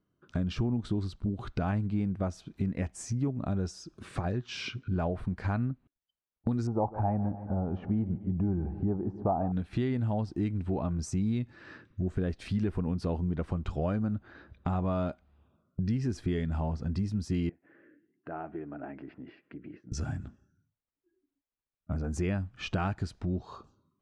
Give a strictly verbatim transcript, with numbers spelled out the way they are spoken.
ein schonungsloses Buch dahingehend, was in Erziehung alles falsch laufen kann. Und es ist auch kein äh, Schweden-Idyll. Hier ist zwar ein Ferienhaus irgendwo am See, wo vielleicht viele von uns auch irgendwie davon träumen, aber dieses Ferienhaus an diesem See, da will man eigentlich nicht gewesen sein. Also ein sehr starkes Buch,